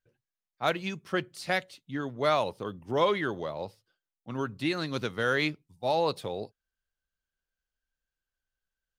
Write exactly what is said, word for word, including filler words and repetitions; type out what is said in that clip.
How do you protect your wealth or grow your wealth when we're dealing with a very volatile